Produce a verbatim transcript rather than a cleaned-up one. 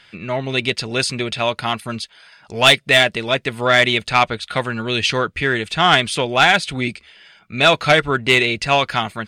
normally get to listen to a teleconference like that. They like the variety of topics covered in a really short period of time. So last week, Mel Kiper did a teleconference